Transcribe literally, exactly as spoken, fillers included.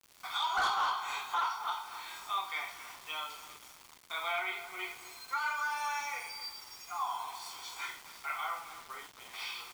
Okay. Yeah. Uh, where are you? Where are you? Run away! Oh, I, I don't break me.